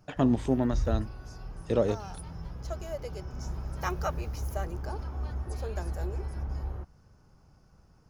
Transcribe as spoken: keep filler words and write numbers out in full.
اللحمة المفرومة مثلًا، إيه 아 رأيك؟ 저게 되게 땅값이 비싸니까 우선 당장은.